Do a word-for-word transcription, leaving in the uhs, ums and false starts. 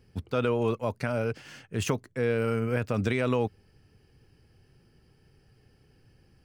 hotade och, och eh, tjock, eh, vad heter han, Drelo